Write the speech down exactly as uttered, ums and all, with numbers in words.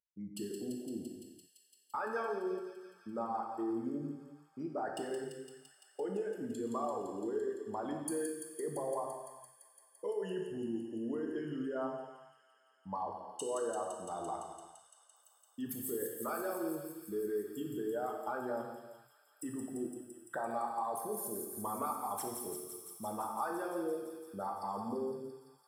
nke ukwuu. Anyanwụ na-enwu ntakịrị, onye njem ahụ wee malite ịgbawa. O yipụrụ uwe elu ya ma tụọ ya n'ala. Ifufe n'anyanwụ lere ibe ya anya, ikuku ka na-afụfụ ma na-afụfụ, mana anyanwụ na-amụ